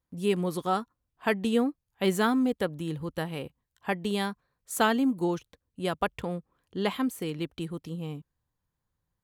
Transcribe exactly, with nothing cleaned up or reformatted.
یہ مضغہ ہڈیوں عظام میں تبدیل ہوتا ہے ہڈیاں سالم گوشت یا پٹھوں لحم سے لپٹی ہوتی ہیں ۔